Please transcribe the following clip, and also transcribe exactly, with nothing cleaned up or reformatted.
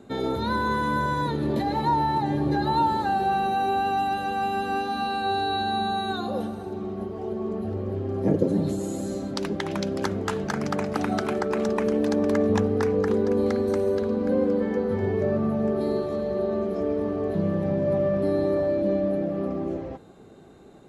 ありがとうございます。